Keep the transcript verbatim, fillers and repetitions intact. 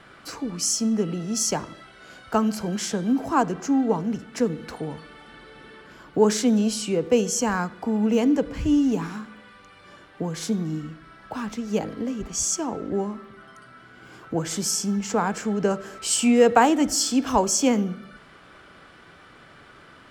簇新的理想刚从神话的蛛网里挣脱。我是你雪背下古莲的胚芽，我是你挂着眼泪的笑窝，我是新刷出的雪白的起跑线，